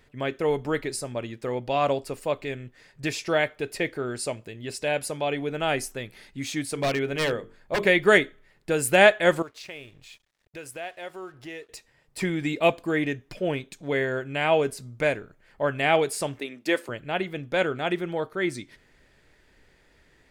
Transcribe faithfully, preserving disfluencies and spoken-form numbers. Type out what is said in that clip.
You might throw a brick at somebody. You throw a bottle to fucking distract a ticker or something. You stab somebody with an ice thing. You shoot somebody with an arrow. Okay, great. Does that ever change? Does that ever get to the upgraded point where now it's better? Or now it's something different? Not even better, not even more crazy.